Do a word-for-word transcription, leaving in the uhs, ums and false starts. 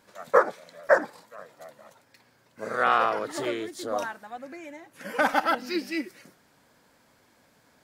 Bravo Ciccio. Guarda, vado bene? Sì, sì.